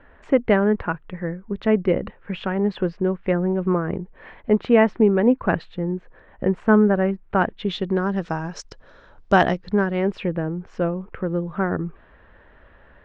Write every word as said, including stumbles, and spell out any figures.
sit down and talk to her, which I did, for shyness was no failing of mine, and she asked me many questions, and some that I thought she should not have asked, but I could not answer them, so 'twere little harm.